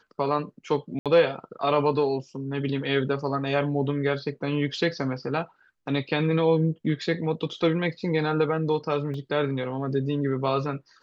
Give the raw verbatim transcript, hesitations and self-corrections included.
falan çok moda ya. Arabada olsun, ne bileyim evde falan, eğer modum gerçekten yüksekse mesela, hani kendini o yüksek modda tutabilmek için genelde ben de o tarz müzikler dinliyorum, ama dediğin gibi bazen